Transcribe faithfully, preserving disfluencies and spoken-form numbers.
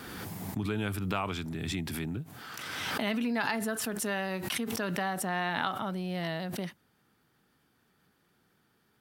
Moet alleen even de daders zien te vinden. En hebben jullie nou uit dat soort uh, cryptodata, al, al die uh,